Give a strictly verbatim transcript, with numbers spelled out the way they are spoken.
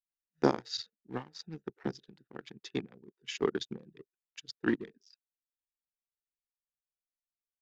Thus, Rawson is the President of Argentina with the shortest mandate, just three days.